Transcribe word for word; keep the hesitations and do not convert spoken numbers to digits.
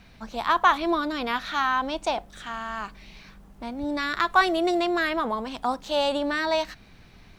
โอเคอ้าปากให้หมอหน่อยนะคะไม่เจ็บค่ะนิดนึงนะอ้าก้อยนิดนึงได้ไหมหมอมองไม่เห็นโอเคดีมากเลยค่ะ